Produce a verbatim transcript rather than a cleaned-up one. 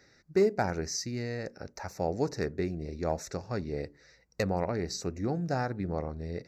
به بررسی تفاوت بین یافته‌های ام آر آی سدیم در بیماران